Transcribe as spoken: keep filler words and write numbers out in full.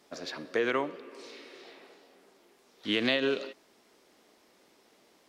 de San Pedro, y en él